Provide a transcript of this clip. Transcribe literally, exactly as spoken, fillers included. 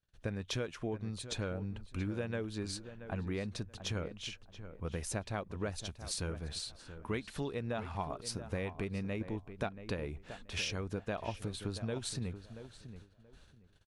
Then the churchwardens turned, blew their noses, and re-entered the church, where they sat out the rest of the service, grateful in their hearts that they had been enabled that day to show that their office was no sinecure.